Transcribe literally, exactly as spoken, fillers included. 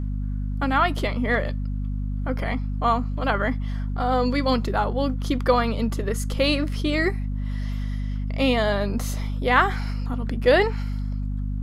Oh, now I can't hear it. Okay, well, whatever. Um, we won't do that. We'll keep going into this cave here. And yeah, that'll be good.